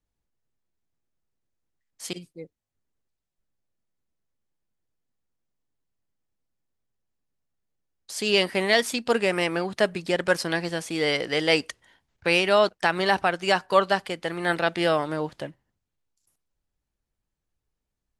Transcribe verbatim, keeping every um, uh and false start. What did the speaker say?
Sí, sí. Sí, en general sí, porque me, me gusta piquear personajes así de, de late. Pero también las partidas cortas que terminan rápido me gustan.